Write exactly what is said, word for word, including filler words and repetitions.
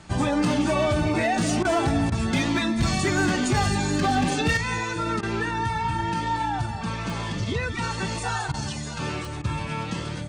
When the going gets rough, you've been put to the test, but it's never enough. You got the touch.